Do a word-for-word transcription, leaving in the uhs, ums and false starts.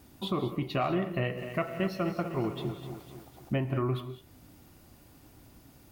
sponsor ufficiale è Caffè Santa Croce, mentre lo